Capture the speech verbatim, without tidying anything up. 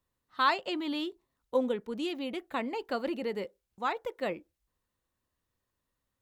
Hi Emily, உங்கள் புதிய வீடு கண்ணைக் கவருகிறது, வாழ்த்துகள்!